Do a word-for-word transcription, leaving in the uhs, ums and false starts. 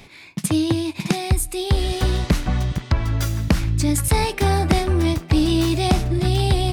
T S D. Just take a